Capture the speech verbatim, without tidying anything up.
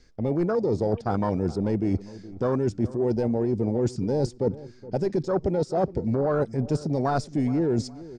I mean, we know those old-time owners, and maybe the owners before them were even worse than this, but I think it's opened us up more, and just in the last few years,